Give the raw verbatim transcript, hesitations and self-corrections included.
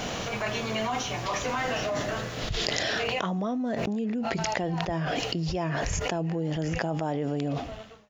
Богинями ночи максимально жестко. А мама не любит, когда я с тобой разговариваю.